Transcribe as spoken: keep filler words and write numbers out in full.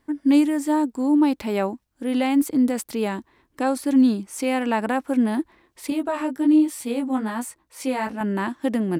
नैरोजा गु मायथाइयाव, रिलायेन्स इन्डास्ट्रीआ गावसोरनि शेयार लाग्राफोरनो से बाहागोनि से ब'नास शेयार रान्ना होदोंमोन।